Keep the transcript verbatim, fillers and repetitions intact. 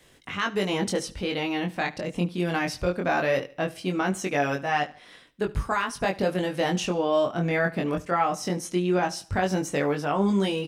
have been anticipating, and in fact, I think you and I spoke about it a few months ago, that the prospect of an eventual American withdrawal, since the U S presence there was only